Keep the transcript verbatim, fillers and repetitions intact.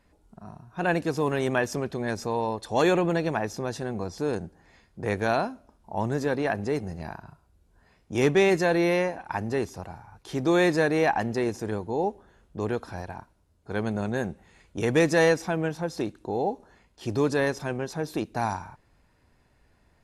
하나님께서 오늘 이 말씀을 통해서 저와 여러분에게 말씀하시는 것은 내가 어느 자리에 앉아 있느냐, 예배의 자리에 앉아 있어라, 기도의 자리에 앉아 있으려고 노력하여라. 그러면 너는 예배자의 삶을 살 수 있고 기도자의 삶을 살 수 있다.